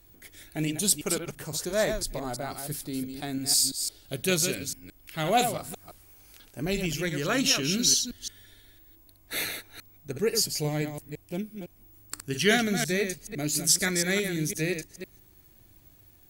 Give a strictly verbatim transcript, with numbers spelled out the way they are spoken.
and it does put up the cost of eggs by about fifteen pence a dozen. However, they made these regulations. The Brits applied them, the Germans did, most of the Scandinavians did,